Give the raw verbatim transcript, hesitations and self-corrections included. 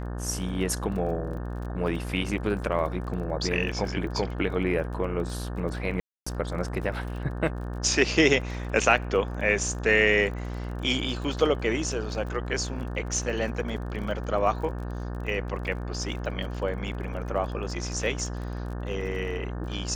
sí es como, como difícil pues el trabajo y como más bien sí, sí, comple- sí, complejo sí. lidiar con los, los genios, las personas que llaman. Sí, exacto. Este, y, y justo lo que dices, o sea, creo que es un excelente mi primer trabajo, eh, porque pues sí, también fue mi primer trabajo a los dieciséis, eh, y